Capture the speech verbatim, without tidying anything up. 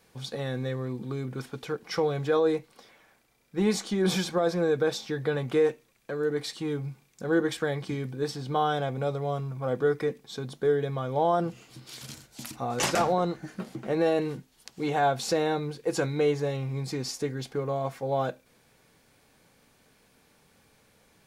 and they were lubed with petroleum jelly. These cubes are surprisingly the best you're gonna get. A Rubik's cube, a Rubik's brand cube. This is mine. I have another one, but I broke it, so it's buried in my lawn. Uh, there's that one, and then we have Sam's. It's amazing. You can see the stickers peeled off a lot.